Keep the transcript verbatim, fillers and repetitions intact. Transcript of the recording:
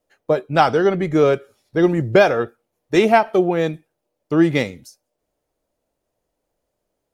But nah, they're going to be good. They're going to be better. They have to win three games.